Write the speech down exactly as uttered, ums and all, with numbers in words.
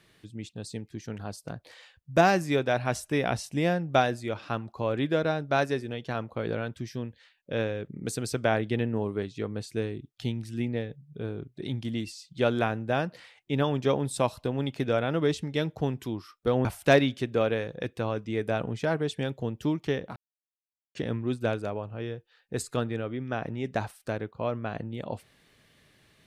میشناسیم توشون هستن. بعضیا در هسته اصلی هن، بعضیا همکاری دارن. بعضی از اینایی که همکاری دارن توشون مثل مثل برگن نروژ یا مثل کینگزلین انگلیس یا لندن، اینا اونجا اون ساختمونی که دارن رو بهش میگن کنتور. به اون دفتری که داره اتحادیه در اون شهر بهش میگن کنتور، که که امروز در زبانهای اسکاندیناوی معنی دفتر کار، معنی آف